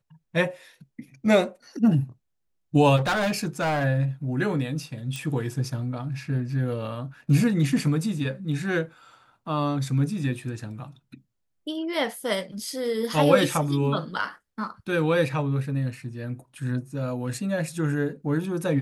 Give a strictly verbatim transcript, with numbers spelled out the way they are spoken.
哎，那我大概是在五六年前去过一次香港，是这个，你是你是什么季节？你是呃什么季节去的香港？一月份是啊、还有我也一丝阴差不多，冷吧？啊，对，我也差不多是那个时间，就是在我是应该是就是我是就是在